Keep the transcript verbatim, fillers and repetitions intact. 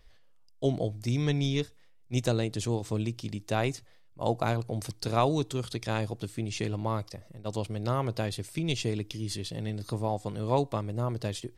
Om op die manier niet alleen te zorgen voor liquiditeit, maar ook eigenlijk om vertrouwen terug te krijgen op de financiële markten. En dat was met name tijdens de financiële crisis en in het geval van Europa, met name tijdens de